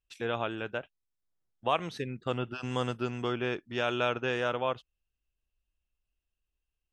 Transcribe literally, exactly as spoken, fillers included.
işleri halleder. Var mı senin tanıdığın manıdığın böyle bir yerlerde yer var?